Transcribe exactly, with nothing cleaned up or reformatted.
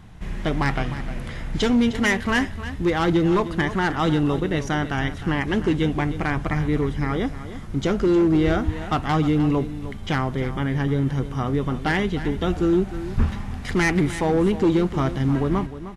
từ ba tay chẳng miếng khna khá vì ao dừng lốp khna khá ao dừng lốp với đại sa tại khna nó cứ dừng bàn pra pra virus hào á chẳng cứ vì á ao dừng lốp chào thì ban này thay dừng thật phở việc bàn tay chỉ tụ tới cứ khna default ní cứ dừng phở tại mũi móc